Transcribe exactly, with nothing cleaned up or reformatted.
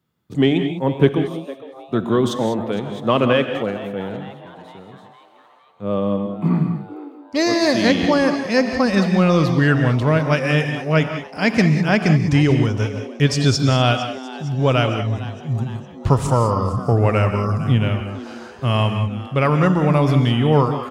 With me on pickles, they're gross on things. Not an eggplant fan. Um, yeah, eggplant. Eggplant is one of those weird ones, right? Like, egg, like I can, I can deal with it. It's just not what I would prefer or whatever, you know. Um, but I remember when I was in New York,